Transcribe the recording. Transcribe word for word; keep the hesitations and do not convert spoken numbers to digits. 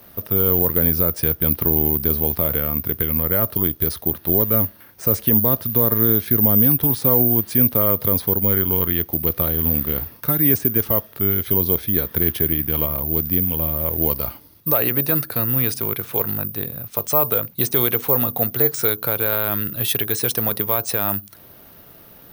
Organizația pentru Dezvoltarea Antreprenoriatului, pe scurt O D A. S-a schimbat doar firmamentul sau ținta transformărilor e cu bătaie lungă? Care este, de fapt, filozofia trecerii de la O D I M la O D A? Da, evident că nu este o reformă de fațadă, este o reformă complexă care își regăsește motivația